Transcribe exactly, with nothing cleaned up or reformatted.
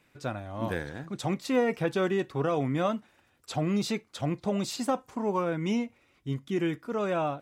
잖아요. 네. 그럼 정치의 계절이 돌아오면 정식 정통 시사 프로그램이 인기를 끌어야